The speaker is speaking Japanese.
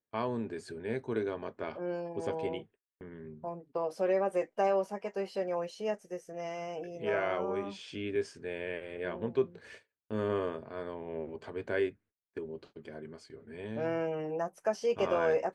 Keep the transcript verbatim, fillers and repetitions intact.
合うんですよね、これがまうた、お酒ーん、に。うん。本当、それは絶対お酒と一緒に美味しいやつですね。いいいやー、美味なしいですね。いぁ。や、本当、うん。うん、あのー食べたいって思った時ありますようね。ん、懐かしいけど、はい。やっ